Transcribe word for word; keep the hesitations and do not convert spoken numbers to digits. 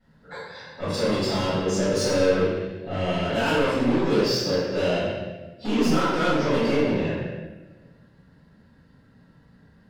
of Tony Todd in this episode. Uh, and I don't know if you knew this, but uh, he is not done playing Candyman.